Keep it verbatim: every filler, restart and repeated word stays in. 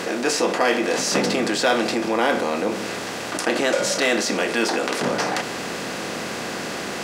And this will probably be the sixteenth or seventeenth one I've gone to. I can't stand to see my disc on the floor.